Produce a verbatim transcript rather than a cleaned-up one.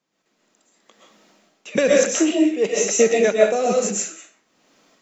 детские песни для танцев